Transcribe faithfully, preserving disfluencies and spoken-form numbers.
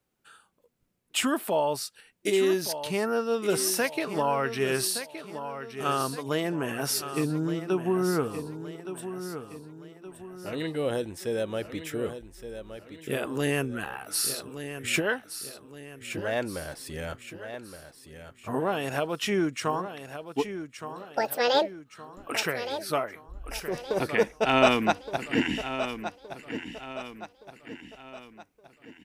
True or false? Is True, false, Canada the is second Canada largest, the second largest um, landmass um, in, land the world. in the world? I'm gonna go ahead and say that might be true. Say that might be true. Yeah, landmass. Yeah, land sure. Yeah, land sure. Landmass. Yeah. Sure. Landmass. Yeah. All right. How about you, Tron? All right. How about you, Tron? What's my name? Oh, Trey. Sorry. Trey. Okay. Um. Okay. Um. Okay. Um. Okay. Um.